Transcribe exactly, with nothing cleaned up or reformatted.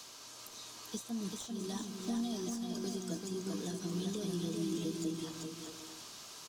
Esta mochila une el sentido educativo, la familia y la biblioteca.